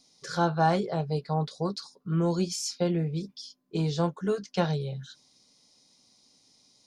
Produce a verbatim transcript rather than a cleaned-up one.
Il travaille avec entre autres Maurice Fellevik et Jean-Claude Carrière.